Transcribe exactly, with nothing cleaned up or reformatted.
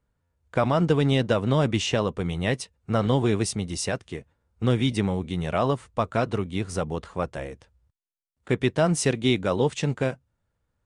Командование давно обещало поменять на новые восьмидесятки, но, видимо, у генералов пока других забот хватает. Капитан Сергей Головченко,